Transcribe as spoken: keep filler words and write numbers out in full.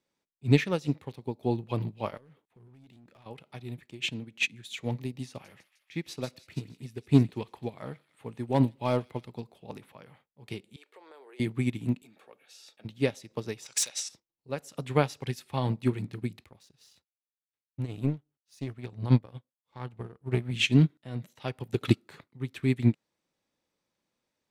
Initializing protocol called OneWire for reading out identification which you strongly desire. Chip select pin is the pin to acquire for the OneWire protocol qualifier. Okay, EEPROM memory reading in progress. And yes, it was a success. Let's address what is found during the read process. Name, serial number, hardware revision, and type of the click. Retrieving